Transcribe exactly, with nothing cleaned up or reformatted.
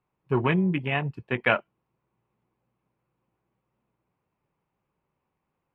The wind began to pick up.